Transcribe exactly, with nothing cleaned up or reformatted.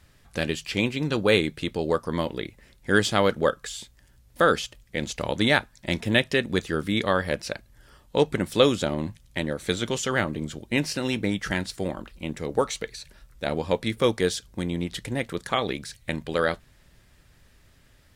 that is changing the way people work remotely. Here's how it works. First, install the app and connect it with your V R headset. Open Flowzone and your physical surroundings will instantly be transformed into a workspace that will help you focus when you need to connect with colleagues and blur out